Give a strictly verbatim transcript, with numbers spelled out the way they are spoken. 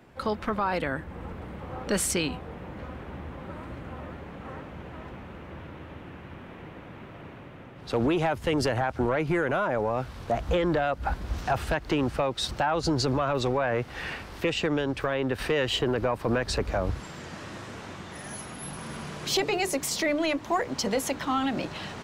provider, the sea. So we have things that happen right here in Iowa that end up affecting folks thousands of miles away, fishermen trying to fish in the Gulf of Mexico. Shipping is extremely important to this economy.